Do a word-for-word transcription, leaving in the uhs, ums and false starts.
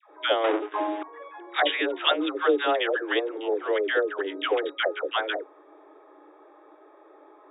Valid. Actually, has tons of personality. Every reasonable throwing character where you don't expect to find that.